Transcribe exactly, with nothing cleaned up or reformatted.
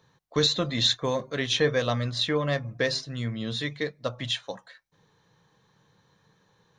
Questo disco riceve la menzione "Best New Music" da Pitchfork.